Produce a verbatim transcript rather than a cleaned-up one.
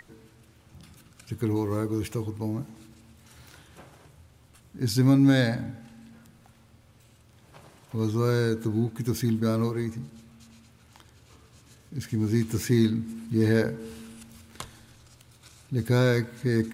जिक्र हो रहा है गुज़िश्ता खुतबों में। इस ज़िमन में ग़ज़वा तबूक की तफ़सील बयान हो रही थी। इसकी मज़ीद तफ़सील ये है, लिखा है कि